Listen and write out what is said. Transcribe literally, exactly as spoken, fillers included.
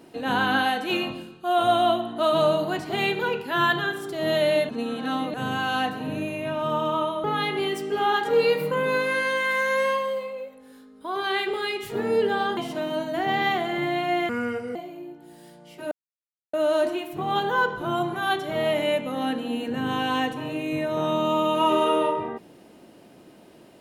Laddie, oh, oh, what time I cannot stay. Lean on Laddie, oh, I'm his bloody friend. By my true love shall lay. Should he fall upon the day, bonny Laddie, oh.